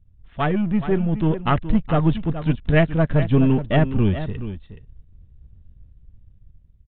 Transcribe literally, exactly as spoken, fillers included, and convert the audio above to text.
File দিসের মতো আর্থিক কাগজপত্রের ট্র্যাক রাখার জন্য অ্যাপ রয়েছে।